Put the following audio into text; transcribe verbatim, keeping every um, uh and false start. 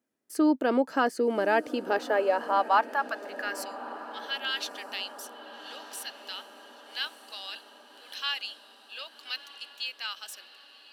सु प्रमुखासु मराठीभाषायाः वार्तापत्रिकासु महाराष्ट्र टैम्स्, लोक्सत्ता, नव काल्, पुढारी, लोक्मत् इत्येताः सन्ति।